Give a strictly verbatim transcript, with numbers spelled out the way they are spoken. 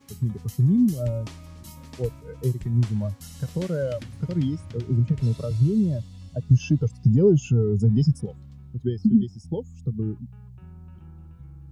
по каким-то посылим, от Эрика Ньюзума, которая, в которой есть замечательное упражнение «Опиши то, что ты делаешь, за десять слов». У тебя есть всего десять слов, чтобы